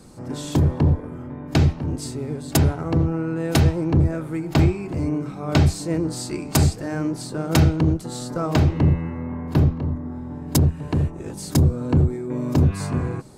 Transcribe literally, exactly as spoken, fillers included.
The shore and tears drown, living every beating heart since East and turned to stone. It's what we wanted.